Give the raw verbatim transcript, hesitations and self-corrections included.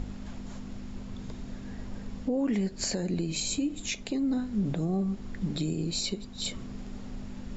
улица Лисичкина дом десять